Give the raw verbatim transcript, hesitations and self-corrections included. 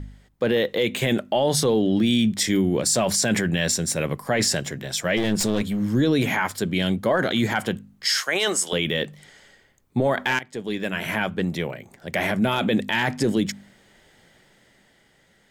but it, it can also lead to a self-centeredness instead of a Christ-centeredness, right? And so like you really have to be on guard. You have to translate it more actively than I have been doing. Like I have not been actively